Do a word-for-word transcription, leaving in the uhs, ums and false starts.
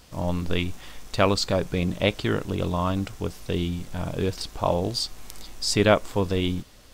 on the telescope being accurately aligned with the uh, Earth's poles, set up for the